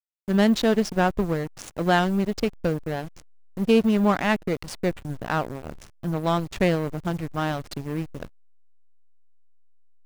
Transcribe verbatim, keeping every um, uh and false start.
The men showed us about the works, allowing me to take photographs, and gave me a more accurate description of the outroads and the long trail of a hundred miles to Eureka.